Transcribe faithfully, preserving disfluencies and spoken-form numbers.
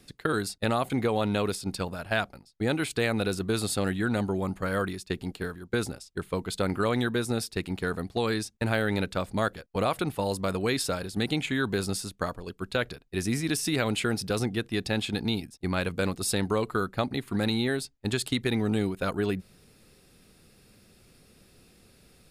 occurs and often go unnoticed until that happens. We understand that as a business owner, your number one priority is taking care of your business. You're focused on growing your business, taking care of employees, and hiring in a tough market. What often falls by the wayside is making sure your business is properly protected. It is easy to see how insurance doesn't get the attention it needs. You might have been with the same broker or company for many years and just keep hitting renew without really